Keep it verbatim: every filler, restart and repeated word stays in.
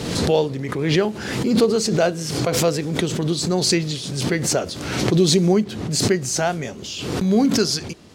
polo de microrregião e em todas as cidades para fazer com que os produtos não sejam desperdiçados. Produzir muito, desperdiçar menos. Muitas